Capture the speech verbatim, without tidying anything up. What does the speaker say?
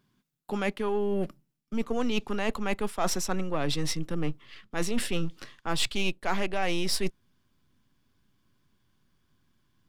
como é que eu me comunico, né? Como é que eu faço essa linguagem, assim, também. Mas, enfim, acho que carregar isso e